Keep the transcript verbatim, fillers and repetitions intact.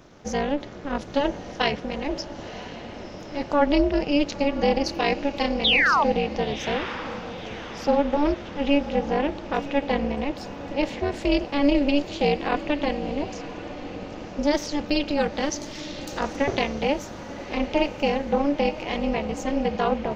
result after five minutes. According to each kit, there is five to ten minutes to read the result. So don't read result after ten minutes. If you feel any weak shade after ten minutes, just repeat your test after ten days and take care. Don't take any medicine without doctor.